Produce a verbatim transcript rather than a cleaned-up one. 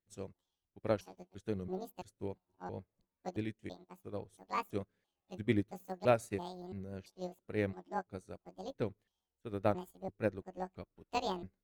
situacijo vprašati pristojno ministrstvo o delitvi skladov s situacijo, dobili soglasje in sprejem odloka za podelitev. Seveda danes je bil predlog odloka potrjen